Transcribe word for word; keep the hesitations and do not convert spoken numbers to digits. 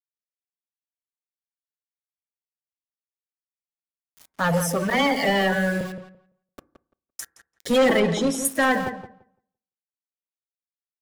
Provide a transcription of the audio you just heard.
Adesso me, ehm, chi è il regista